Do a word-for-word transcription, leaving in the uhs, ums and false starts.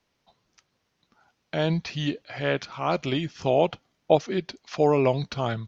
And he had hardly thought of it for a long time.